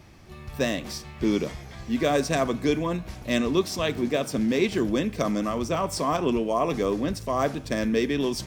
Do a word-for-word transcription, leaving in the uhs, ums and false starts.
Thanks, Buddha. You guys have a good one, and it looks like we got some major wind coming. I was outside a little while ago. The wind's five to ten, maybe a little